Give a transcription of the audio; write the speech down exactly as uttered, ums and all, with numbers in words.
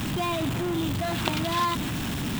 que el público se va.